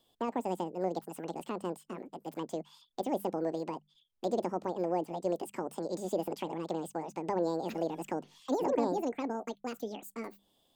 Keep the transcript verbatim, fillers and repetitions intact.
Now, of course, as I said, the movie gets into some ridiculous content. Um, it, it's meant to. It's a really simple movie, but they do get the whole point in the woods where they do meet this cult. And you, you just see this in the trailer. We're not giving any spoilers, but Bowen Yang is the leader of this cult. And he has, a, he has an incredible, like, last two years of